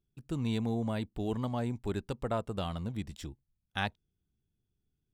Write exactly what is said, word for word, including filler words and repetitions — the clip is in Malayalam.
നിയമവുമായി പൂർണ്ണമായും പൊരുത്തപ്പെടാത്തതാണെന്ന് വിധിച്ചു. ആക്ട്